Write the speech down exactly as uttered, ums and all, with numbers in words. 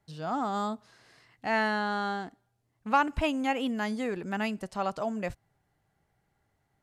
Ja. Uh, vann pengar innan jul men har inte talat om det.